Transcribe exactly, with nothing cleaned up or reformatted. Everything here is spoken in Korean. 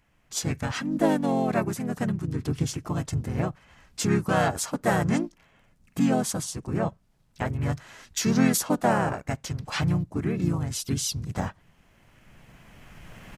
제가 한 단어라고 생각하는 분들도 계실 것 같은데요. 줄과 서다는 띄어서 쓰고요. 아니면 줄을 서다 같은 관용구를 이용할 수도 있습니다.